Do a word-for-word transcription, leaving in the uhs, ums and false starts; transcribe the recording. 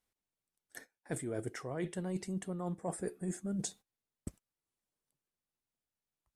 Have you ever tried donating to a non-profit movement?